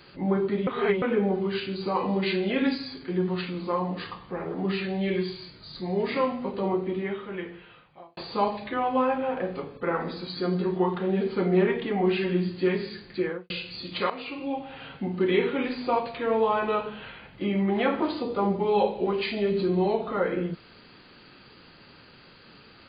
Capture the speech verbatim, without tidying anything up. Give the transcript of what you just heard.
Мы переехали, мы вышли замуж, мы женились, или вышли замуж, как правильно, мы женились с мужем, потом мы переехали в Саут-Кэролайна, это прямо совсем другой конец Америки, мы жили здесь, где я сейчас живу, мы переехали в Саут-Кэролайна, и мне просто там было очень одиноко, и